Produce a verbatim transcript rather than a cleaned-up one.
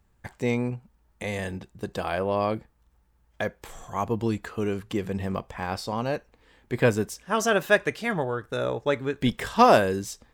acting and the dialogue, I probably could have given him a pass on it because it's... How does that affect the camera work though? Like with... Because